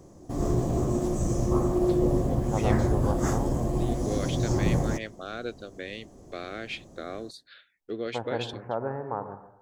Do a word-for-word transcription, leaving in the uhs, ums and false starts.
E gosto também, uma remada também, baixa e tal. Eu gosto Prefere bastante. puxada ou remada?